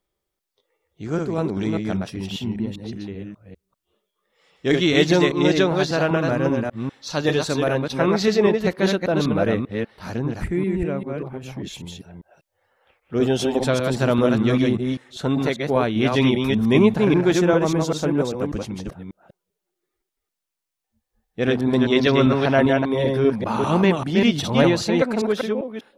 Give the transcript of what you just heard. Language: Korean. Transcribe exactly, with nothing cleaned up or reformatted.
이것 또한 우리에게 주신 신비한 진리예요. 여기 예정, 예정하사라는 말은 사절에서 말한 창세전에 택하셨다는 말에 다른 표현이라고 할 수 있습니다. 로이존스 목사 같은 사람은 여기 선택과 예정이 분명히 다른 것이라고 하면서 설명을 덧붙입니다. 예를 들면 예정은 하나님의 그 마음에 미리 정하여 생각한 것이고